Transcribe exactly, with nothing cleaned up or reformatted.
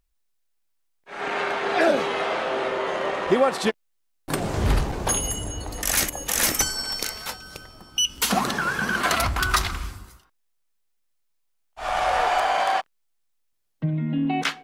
He wants to.